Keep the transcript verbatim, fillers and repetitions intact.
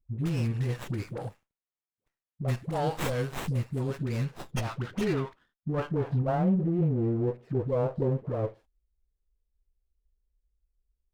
being this prequel. Like Paul says, in Philippians chapter two, what was mind in you which was also in Christ.